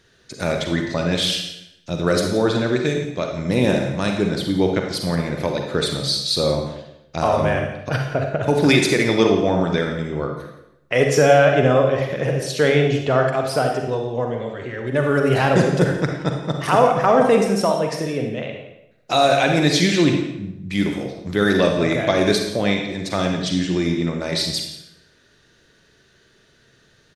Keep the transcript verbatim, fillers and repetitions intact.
uh, to replenish uh, the reservoirs and everything. But man, my goodness, we woke up this morning and it felt like Christmas. So, um, oh man, hopefully it's getting a little warmer there in New York. It's a, uh, you know, a strange, dark upside to global warming over here. We never really had a winter. how how are things in Salt Lake City in May? Uh, I mean, it's usually beautiful, very lovely. Okay. By this point in time, it's usually, you know, nice and